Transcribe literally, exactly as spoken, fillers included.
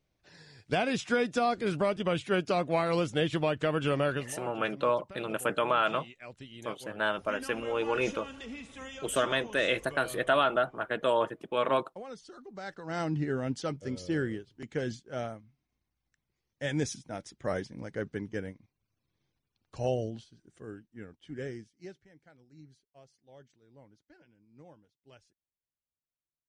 That is Straight Talk. It is brought to you by Straight Talk Wireless, nationwide coverage of America's. Ese momento en donde fue tomada, ¿no? Entonces, nada, me parece muy bonito. Usualmente esta canción, esta banda, más que todo este tipo de rock. I want to circle back around here on something serious because, um, and this is not surprising. Like I've been getting calls for you know two days. E S P N kind of leaves us largely alone. It's been an enormous blessing.